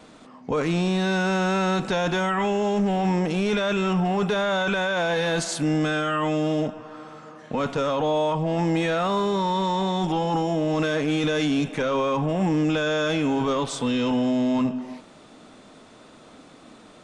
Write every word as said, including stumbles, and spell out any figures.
وإن تدعوهم إلى الهدى لا يسمعوا وتراهم ينظرون إليك وهم لا يبصرون